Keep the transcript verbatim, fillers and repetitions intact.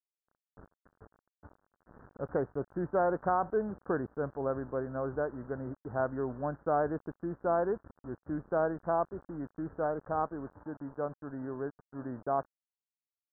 Okay, so two-sided comping is pretty simple. Everybody knows that. You're going to have your one-sided to two-sided, your two-sided copy to your two-sided copy, which should be done through the through the doc